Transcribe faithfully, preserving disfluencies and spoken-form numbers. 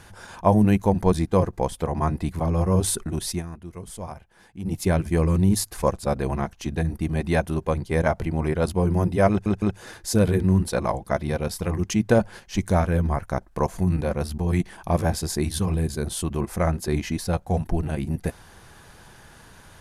a unui compozitor post-romantic valoros, Lucien Durosoir, inițial violonist, forțat de un accident imediat după încheierea primului război mondial, să renunțe la o carieră strălucită și care, marcat profund de război, avea să se izoleze în sudul Franței și să compună inter